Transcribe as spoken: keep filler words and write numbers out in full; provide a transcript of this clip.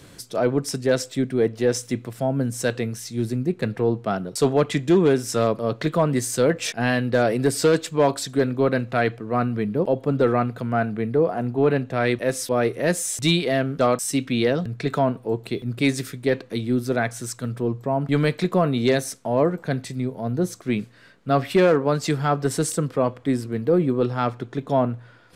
So I would suggest you to adjust the performance settings using the control panel. So what you do is uh, uh, click on the search, and uh, in the search box you can go ahead and type run window, open the run command window and go ahead and type sysdm dot c p l and click on OK. In case if you get a user access control prompt, you may click on yes or continue on the screen. Now here, once you have the system properties window, you will have to click on